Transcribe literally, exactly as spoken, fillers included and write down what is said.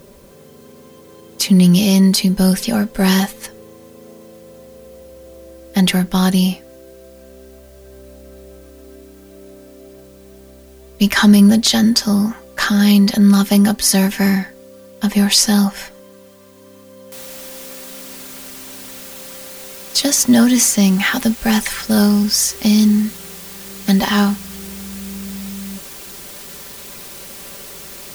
tuning into both your breath and your body, becoming the gentle, kind, and loving observer of yourself. Just noticing how the breath flows in and out.